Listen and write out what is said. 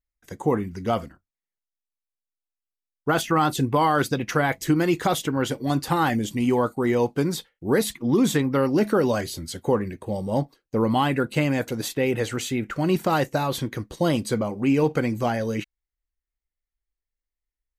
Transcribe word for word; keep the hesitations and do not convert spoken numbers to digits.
according to the governor. Restaurants and bars that attract too many customers at one time as New York reopens risk losing their liquor license, according to Cuomo. The reminder came after the state has received twenty-five thousand complaints about reopening violations.